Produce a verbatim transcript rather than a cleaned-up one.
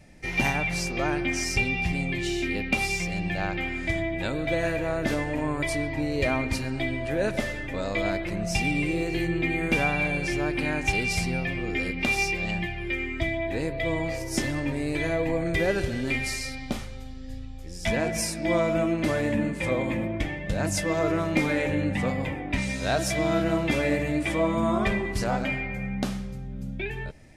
Apps like sinking ships, and I know that I don't want to be out and drift. Well, I can see it in your eyes, like I taste your lips, and they both tell me that we're better than this. Cause that's what I'm waiting for, that's what I'm waiting for, that's what I'm waiting for. I'm tired.